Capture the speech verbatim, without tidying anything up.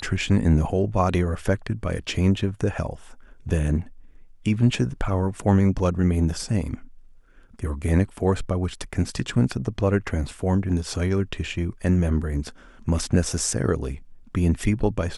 nutrition in the whole body are affected by a change of the health, then, even should the power of forming blood remain the same, the organic force by which the constituents of the blood are transformed into cellular tissue and membranes must necessarily be enfeebled by